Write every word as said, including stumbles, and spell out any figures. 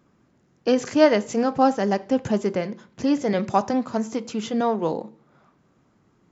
it is clear that Singapore's elected President plays an important constitutional role